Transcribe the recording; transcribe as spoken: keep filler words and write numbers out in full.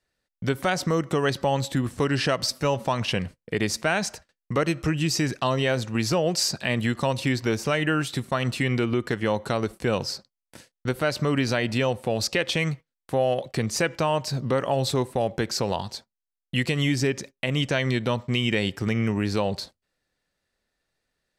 The fast mode corresponds to Photoshop's fill function. It is fast, but it produces aliased results, and you can't use the sliders to fine-tune the look of your color fills. The fast mode is ideal for sketching, for concept art, but also for pixel art. You can use it anytime you don't need a clean result.